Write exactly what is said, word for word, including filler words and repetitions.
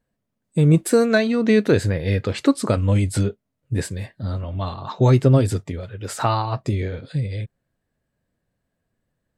え、みっつ内容で言うとですね、えっと、ひとつがノイズですね。あの、まあ、ホワイトノイズって言われるサーっていう、えー